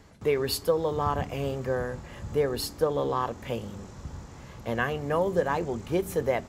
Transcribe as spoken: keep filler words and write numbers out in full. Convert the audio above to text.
there was still a lot of anger, there was still a lot of pain. And I know that I will get to that